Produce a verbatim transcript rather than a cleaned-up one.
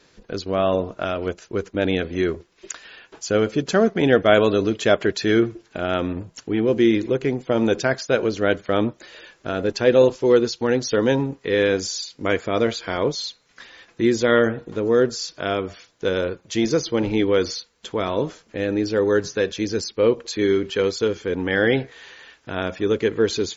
as well uh, with, with many of you. So if you turn with me in your Bible to Luke chapter two, um, we will be looking from the text that was read from. Uh, the title for this morning's sermon is My Father's House. These are the words of the Jesus when he was twelve, and these are words that Jesus spoke to Joseph and Mary. Uh, if you look at verses